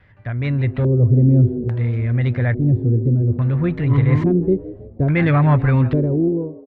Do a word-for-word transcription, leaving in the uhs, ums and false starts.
también de todos los gremios de América Latina sobre el tema de los fondos buitre, interesante. También le vamos a preguntar a Hugo